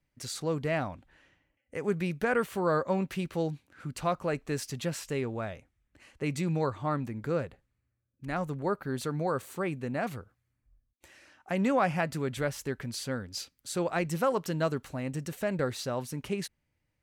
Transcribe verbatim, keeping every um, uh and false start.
to slow down. It would be better for our own people who talk like this to just stay away. They do more harm than good. Now the workers are more afraid than ever. I knew I had to address their concerns, so I developed another plan to defend ourselves in case